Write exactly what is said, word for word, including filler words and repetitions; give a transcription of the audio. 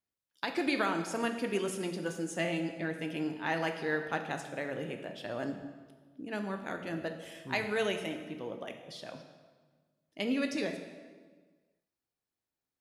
I could be wrong. Someone could be listening to this and saying or thinking, I like your podcast, but I really hate that show. And, you know, more power to them. But mm. I really think people would like the show. And you would too, I think.